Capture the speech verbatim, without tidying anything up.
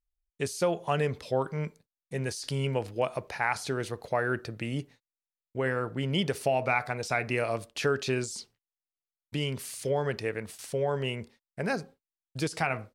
is so unimportant in the scheme of what a pastor is required to be, where we need to fall back on this idea of churches being formative and forming, and that's just kind of